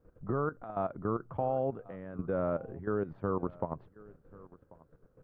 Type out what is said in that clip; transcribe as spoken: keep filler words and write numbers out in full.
Gert, uh, Gert called, and uh, here is her response.